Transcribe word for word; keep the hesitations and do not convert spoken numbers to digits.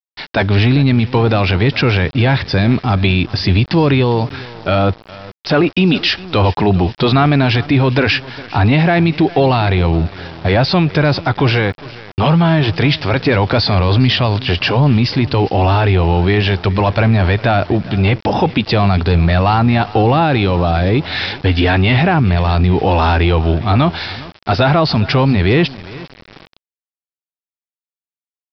tak v Žiline mi povedal, že vie čo, že ja chcem, aby si vytvoril uh, celý imič toho klubu. To znamená, že ty ho drž a nehraj mi tú Oláriovú. A ja som teraz akože normálne, že tri štvrte roka som rozmýšľal, že čo on myslí tou Oláriovou. Vieš, že to bola pre mňa veta nepochopiteľná, kto je Melania Oláriová, hej. Veď ja nehrám Melániu Oláriovú, áno. A zahral som Čo o mne vieš?